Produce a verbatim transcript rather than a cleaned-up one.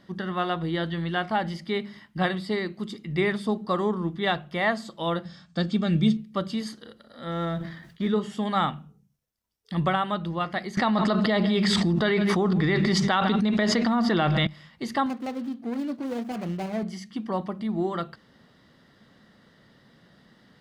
Scooter वाला भैया जो मिला था, जिसके घर से कुछ डेढ़ सौ करोड़ रुपया कैश और तकरीबन बीस पच्चीस किलो सोना बरामद हुआ था। इसका मतलब क्या है कि एक स्कूटर, एक फोर्थ ग्रेड स्टाफ इतने पैसे कहाँ से लाते हैं? इसका मतलब है कि कोई ना कोई ऐसा बंदा है जिसकी प्रॉपर्टी वो रख